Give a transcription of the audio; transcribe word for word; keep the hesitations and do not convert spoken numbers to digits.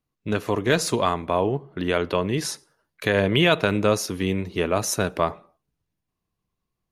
Ne forgesu ambaŭ, li aldonis, ke mi atendas vin je la sepa.